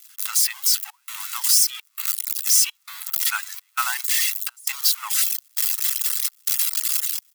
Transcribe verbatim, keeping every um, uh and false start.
Das sind wohl nur noch sieben. Sieben kleine Nägelein. Das sind noch